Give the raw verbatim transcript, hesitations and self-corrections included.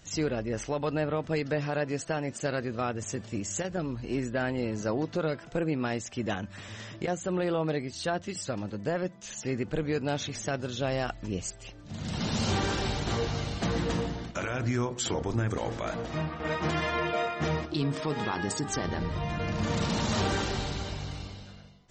Siju radija Slobodna Evropa i B H radio stanica Radio dvadeset sedam, izdanje za utorak, prvi majski dan. Ja sam Lila Omregić-Ćatić, s vama do devet, slijedi prvi od naših sadržaja vijesti. Radio Slobodna Evropa. Info dvadeset sedam.